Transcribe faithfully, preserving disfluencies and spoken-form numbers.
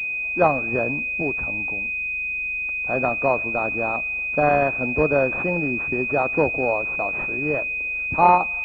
让人不成功。台长告诉大家，在很多的心理学家做过小实验，他